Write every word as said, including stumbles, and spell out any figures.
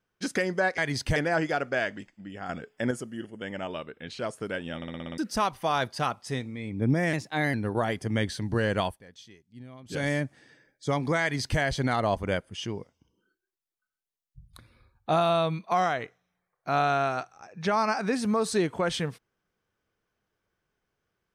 Just came back and he's and now he got a bag be behind it, and it's a beautiful thing, and I love it. And shouts to that young. The top five, top ten meme. The man's earned the right to make some bread off that shit. You know what I'm yes. saying? So I'm glad he's cashing out off of that for sure. Um. All right, uh, John. This is mostly a question.